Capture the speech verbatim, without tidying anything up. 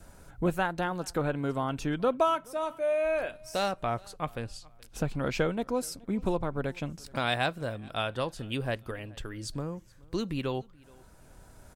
With that down, let's go ahead and move on to the box office. The box office. Second row show. Nicholas, will you pull up our predictions? I have them. Uh, Dalton, you had Gran Turismo, Blue Beetle,